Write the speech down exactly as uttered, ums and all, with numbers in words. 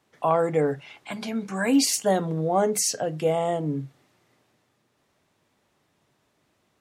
ardor and embrace them once again.